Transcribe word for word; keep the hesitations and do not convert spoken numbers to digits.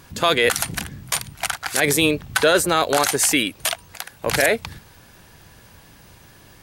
tug it, magazine does not want the seat, okay?